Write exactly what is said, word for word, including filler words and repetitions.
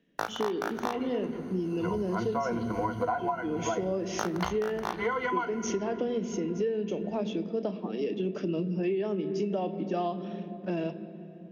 是一方面你能不能申请，比如说衔接有跟其他专业衔接的那种跨学科的行业，就是可能可以让你进到比较呃